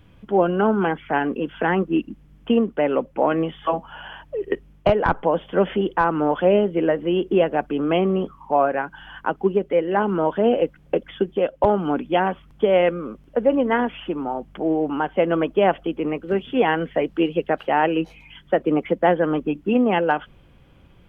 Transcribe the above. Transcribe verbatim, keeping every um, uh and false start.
που ονόμασαν οι Φράγκοι την Πελοπόννησο ελ απόστροφη αμορέ, δηλαδή η αγαπημένη χώρα. Ακούγεται λαμορέ, εξού και ομοριάς, και δεν είναι άσχημο που μαθαίνουμε και αυτή την εκδοχή. Αν θα υπήρχε κάποια άλλη θα την εξετάζαμε και εκείνη, αλλά